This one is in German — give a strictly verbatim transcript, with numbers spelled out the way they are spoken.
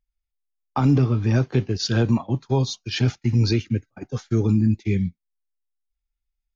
Andere Werke desselben Autors beschäftigen sich mit weiterführenden Themen.